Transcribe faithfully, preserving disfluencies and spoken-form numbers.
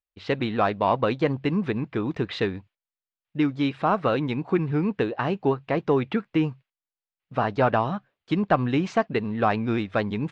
sẽ bị loại bỏ bởi danh tính vĩnh cửu thực sự. Điều gì phá vỡ những khuynh hướng tự ái của cái tôi trước tiên? Và do đó, chính tâm lý xác định loài người và những